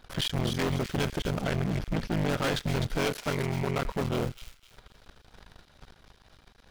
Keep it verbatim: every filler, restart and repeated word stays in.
Fischmuseum befindet sich an einem ins Mittelmeer reichenden Felshang in Monaco-Ville.